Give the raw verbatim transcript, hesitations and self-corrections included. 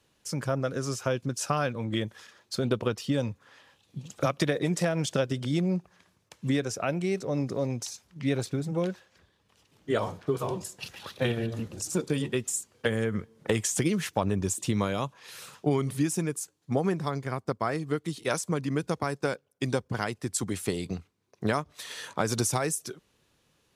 kann, dann ist es halt mit Zahlen umgehen, zu interpretieren. Habt ihr da internen Strategien, wie ihr das angeht und, und wie ihr das lösen wollt? Ja, durchaus. Äh, das ist natürlich ex, äh, extrem spannendes Thema, ja. Und wir sind jetzt momentan gerade dabei, wirklich erstmal die Mitarbeiter in der Breite zu befähigen. Ja, also das heißt,